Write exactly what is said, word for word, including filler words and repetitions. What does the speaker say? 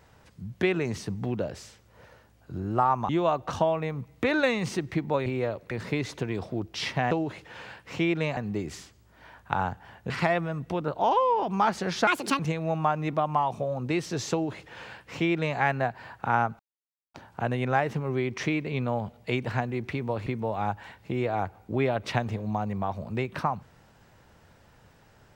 billions of Buddhas, Lama. You are calling billions of people here in history who chant healing and this. Uh, heaven Buddha, oh, Master Sha chanting Woman Nipa Ma Hong. This is so healing and uh, uh, and the enlightenment retreat. You know, eight hundred people people are here. Uh, we are chanting Woman Nipa Ma Hong. They come.